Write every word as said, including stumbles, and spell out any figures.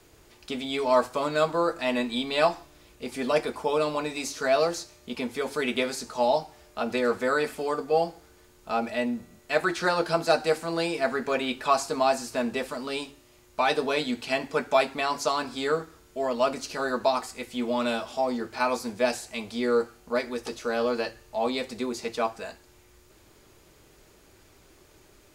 giving you our phone number and an email. If you'd like a quote on one of these trailers, you can feel free to give us a call. Um, they are very affordable, um, and every trailer comes out differently. Everybody customizes them differently. By the way, you can put bike mounts on here or a luggage carrier box if you want to haul your paddles and vests and gear right with the trailer. That all you have to do is hitch up then.